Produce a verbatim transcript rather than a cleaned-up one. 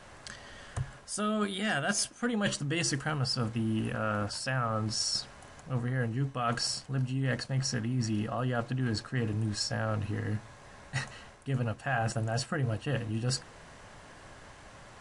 So yeah, that's pretty much the basic premise of the uh, sounds over here in Jukebox. LibGX makes it easy. All you have to do is create a new sound here, given a path, and that's pretty much it. You just